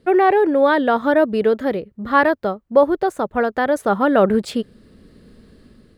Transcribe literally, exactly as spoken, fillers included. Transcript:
କରୋନାର ନୂଆ ଲହର ବିରୋଧରେ ଭାରତ ବହୁତ ସଫଳତାର ସହ ଲଢ଼ୁଛି ।